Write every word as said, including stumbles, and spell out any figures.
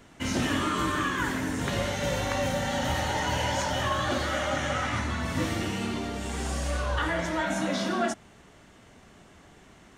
I heard somebody say, sure.